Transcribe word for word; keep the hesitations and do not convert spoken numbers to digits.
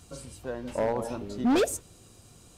Was ist das für ein oh, Team? Mist!